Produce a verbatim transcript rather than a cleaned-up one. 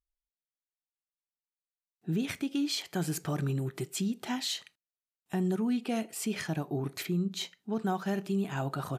Wichtig ist, dass du ein paar Minuten Zeit hast, einen ruhigen, sicheren Ort findest, wo du nachher deine Augen